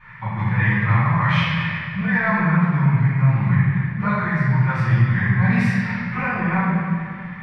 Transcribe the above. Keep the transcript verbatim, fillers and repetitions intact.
A putea intra în oraș. Nu eram legat de un gând anume. Dacă izbutea să intre în Paris, plănuiam